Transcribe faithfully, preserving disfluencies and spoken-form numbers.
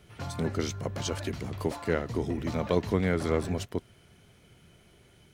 Vlastne ukážeš pápeža v teplákovke, ako hulí na balkóne a zrazu máš pod